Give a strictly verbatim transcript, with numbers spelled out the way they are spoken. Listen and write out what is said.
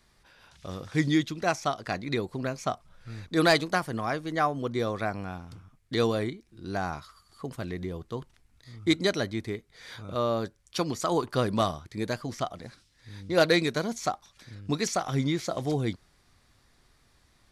Ờ, hình như chúng ta sợ cả những điều không đáng sợ. Ừ. Điều này chúng ta phải nói với nhau một điều rằng điều ấy là không phải là điều tốt. Ừ. Ít nhất là như thế. Ừ. Ờ, trong một xã hội cởi mở thì người ta không sợ nữa. Ừ. Nhưng ở đây người ta rất sợ. Ừ. Một cái sợ hình như sợ vô hình.